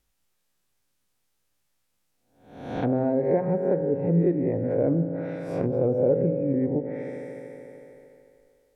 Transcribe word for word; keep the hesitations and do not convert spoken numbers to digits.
انا ايه حاسك بتحب ال- يعني فاهم المسلسلات اللي بيكون